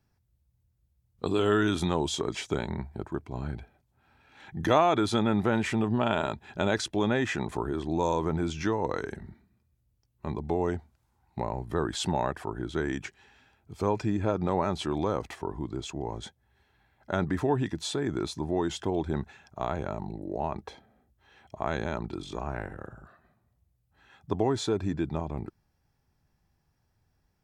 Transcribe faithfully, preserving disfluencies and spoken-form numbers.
"There is no such thing," it replied. "God is an invention of man, an explanation for his love and his joy." And the boy, while very smart for his age, felt he had no answer left for who this was. And before he could say this, the voice told him, "I am want. I am desire." The boy said he did not understand.